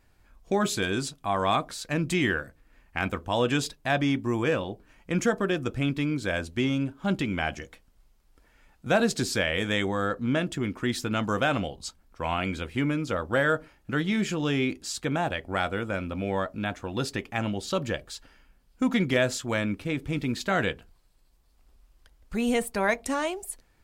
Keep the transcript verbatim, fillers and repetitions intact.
Horses, aurochs, and deer. Anthropologist Abby Bruill interpreted the paintings as being hunting magic. That is to say, they were meant to increase the number of animals. Drawings of humans are rare and are usually schematic rather than the more naturalistic animal subjects. Who can guess when cave painting started? Prehistoric times?